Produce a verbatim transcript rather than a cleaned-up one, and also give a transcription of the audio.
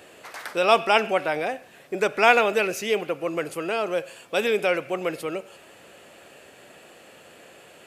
இதெல்லாம் பிளான் போட்டாங்க. இந்த பிளானை வந்து எனக்கு சிஎம்கிட்ட ஃபோன் பண்ணி சொன்னேன். அவர் வஜ்ரங்கத்தாவோட ஃபோன் பண்ணி சொன்னோம்.